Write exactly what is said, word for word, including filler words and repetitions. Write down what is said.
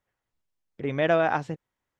Primero haces